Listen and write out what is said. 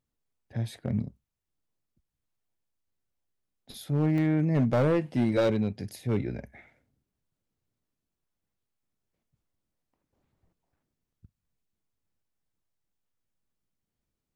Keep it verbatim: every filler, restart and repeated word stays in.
確かに。そういうね、バラエティがあるのって強いよね。